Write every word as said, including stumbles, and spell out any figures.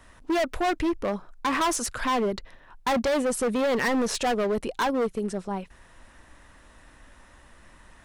We are poor people. Our house is crowded. Our days a severe and endless struggle with the ugly things of life.